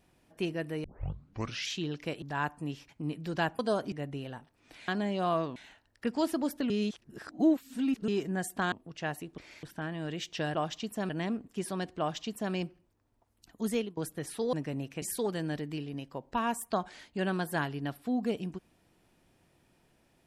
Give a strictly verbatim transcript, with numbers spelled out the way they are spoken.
tega, da je pošiljke dodatnih, dodatno do tega dela. Anajo, kako se boste ufli nastan, včasih postanejo res ploščicami, ki so med ploščicami. Vzeli boste sodnega nekaj sode, naredili neko pasto, jo namazali na fuge in